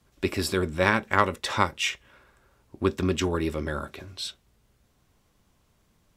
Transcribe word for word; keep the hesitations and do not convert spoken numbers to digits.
because they're that out of touch with the majority of Americans.